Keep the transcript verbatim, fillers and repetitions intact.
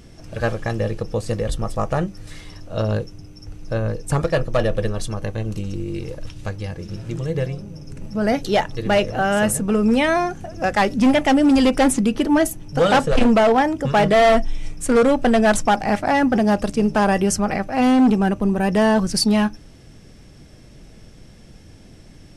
rekan-rekan dari Kepolisian Daerah Sumatera Selatan uh, uh, sampaikan kepada pendengar Smart F M di pagi hari ini. Dimulai dari Boleh? Ya, jadi baik. Uh, sebelumnya, uh, izinkan kami menyelipkan sedikit, Mas. Tetap himbauan kepada hmm. seluruh pendengar Smart F M, pendengar tercinta Radio Smart F M, dimanapun berada, khususnya